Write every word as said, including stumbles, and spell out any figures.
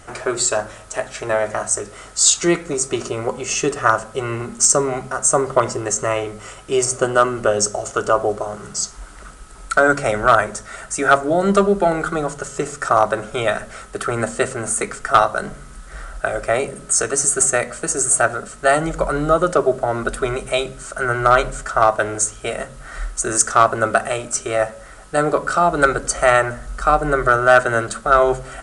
Docosahexaenoic acid. Strictly speaking, what you should have in some at some point in this name is the numbers of the double bonds. Okay, right. So you have one double bond coming off the fifth carbon here, between the fifth and the sixth carbon. Okay, so this is the sixth, this is the seventh. Then you've got another double bond between the eighth and the ninth carbons here. So this is carbon number eight here. Then we've got carbon number ten, carbon number eleven and twelve,